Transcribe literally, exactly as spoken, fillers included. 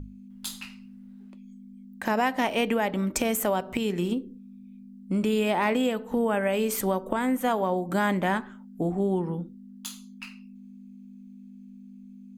Kabaka Edward Mutesa wa pili ndiye aliyekuwa rais wa kwanza wa Uganda uhuru.